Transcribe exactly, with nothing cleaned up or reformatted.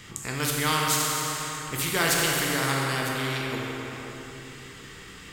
And let's be honest, if you guys can't figure out how to navigate